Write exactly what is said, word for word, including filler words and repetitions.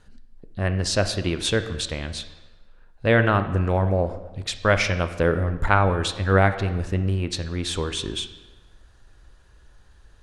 and necessity of circumstance. They are not the normal expression of their own powers interacting with the needs and resources.